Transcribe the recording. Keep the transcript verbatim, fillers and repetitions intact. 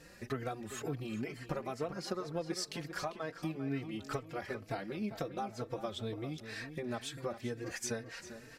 programów unijnych prowadzone są rozmowy z kilkoma innymi kontrahentami, i to bardzo poważnymi. Na przykład jeden chce